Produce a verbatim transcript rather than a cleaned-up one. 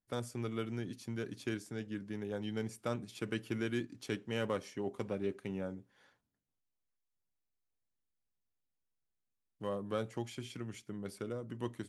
sınırlarını içinde içerisine girdiğine, yani Yunanistan şebekeleri çekmeye başlıyor, o kadar yakın yani. Va- Ben çok şaşırmıştım mesela. Bir bakıyorsun